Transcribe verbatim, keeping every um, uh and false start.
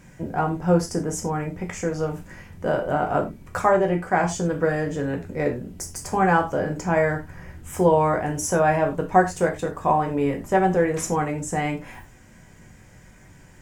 Um, posted this morning pictures of the uh, a car that had crashed in the bridge, and it, it torn out the entire floor. And so I have the parks director calling me at seven thirty this morning saying,